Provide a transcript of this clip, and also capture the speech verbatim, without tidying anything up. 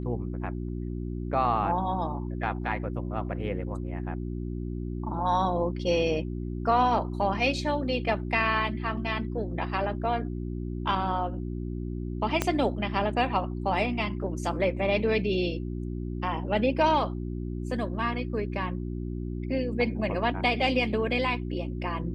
ทุ่มนะครับก็กับการขนส่งระหว่างประเทศเลยพวกนี้ครับอ๋อโอเคก็ขอให้โชคดีกับการทำงานกลุ่มนะคะแล้วก็เอ่อขอให้สนุกนะคะแล้วก็ขอขอให้งานกลุ่มสำเร็จไปได้ด้วยดีอ่าวันนี้ก็สนุกมากได้คุยกันคือเป็นเหมือนกับว่าได้ได้เรียนรู้ได้แลกเปลี่ยนกัน